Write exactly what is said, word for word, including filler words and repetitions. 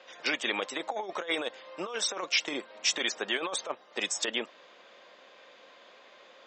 Жители материковой Украины ноль сорок четыре четыреста девяносто тридцать один.